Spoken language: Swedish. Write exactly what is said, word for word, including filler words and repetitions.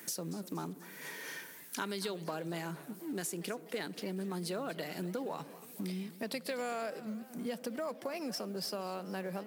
Som att man ja, men jobbar med, med sin kropp egentligen, men man gör det ändå. Mm. Jag tyckte det var jättebra poäng som du sa när du höll